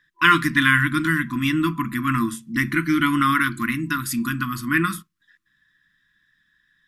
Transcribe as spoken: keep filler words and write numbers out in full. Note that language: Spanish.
Ah, no, que te la recontra recomiendo porque, bueno, de- creo que dura una hora cuarenta o cincuenta más o menos.